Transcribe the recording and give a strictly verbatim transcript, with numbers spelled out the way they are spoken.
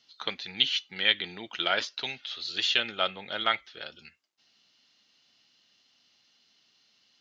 Es konnte nicht mehr genug Leistung zur sicheren Landung erlangt werden.